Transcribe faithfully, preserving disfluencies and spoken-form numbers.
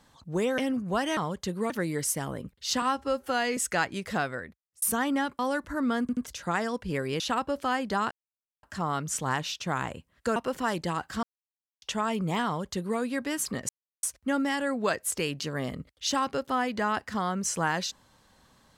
where and what out to grow whatever you're selling. Shopify's got you covered. Sign up one dollar per month trial period. Shopify.com slash try. Go to Shopify.com. Try now to grow your business. No matter what stage you're in. Shopify.com slash